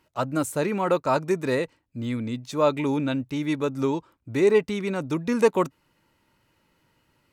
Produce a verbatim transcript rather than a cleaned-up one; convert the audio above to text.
ಅದ್ನ ಸರಿ ಮಾಡೋಕ್ ಆಗ್ದಿದ್ರೆ ನೀವ್ ನಿಜ್ವಾಗ್ಲೂ ನನ್ ಟಿವಿ ಬದ್ಲು ಬೇರೆ ಟಿವಿನ ದುಡ್ಡಿಲ್ದೇ ಕೊಡ್ತೀರಾ?